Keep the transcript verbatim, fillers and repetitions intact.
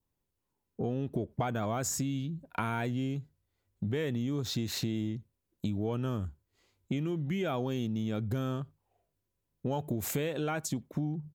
òun kò padà wá sí ayé, bẹ́ẹ̀ ni yóò ṣe ṣe ìwọ náà. Inú bí àwọn ènìyàn gan, wọn kò fẹ́ láti kú